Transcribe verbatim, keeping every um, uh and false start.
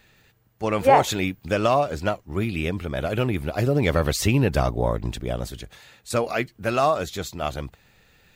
But unfortunately, yeah. the law is not really implemented. I don't even. I don't think I've ever seen a dog warden, to be honest with you. So I, the law is just not. Im-